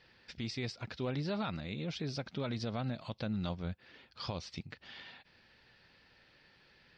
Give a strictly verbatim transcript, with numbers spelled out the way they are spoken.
Wpis jest aktualizowany i już jest zaktualizowany o ten nowy hosting.